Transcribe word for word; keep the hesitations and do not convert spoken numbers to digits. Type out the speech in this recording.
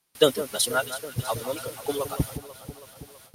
tanto nacionales, autonómicas como locales.